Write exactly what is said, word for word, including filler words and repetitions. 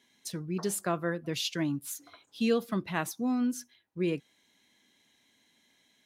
to rediscover their strengths, heal from past wounds, re